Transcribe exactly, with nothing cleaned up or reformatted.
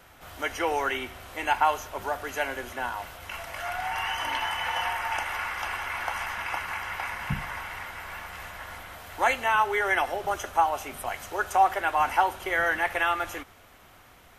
majority in the House of Representatives now. Right now, we are in a whole bunch of policy fights. We're talking about health care and economics and